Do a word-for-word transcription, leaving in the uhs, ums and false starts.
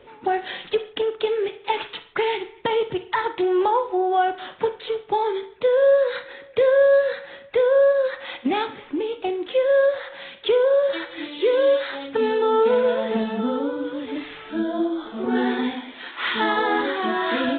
work. You can give me extra credit, baby, I'll do more work. What you wanna do, do, do? Now it's me and you, you, you. The mood is so right. High.